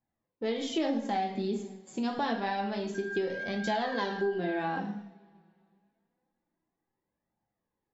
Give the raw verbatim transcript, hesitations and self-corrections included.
Registry of Societies, Singapore Environment Institute and Jalan Labu Merah.